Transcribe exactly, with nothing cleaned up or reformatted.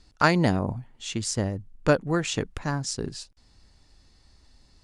"I know," she said, "but worship passes."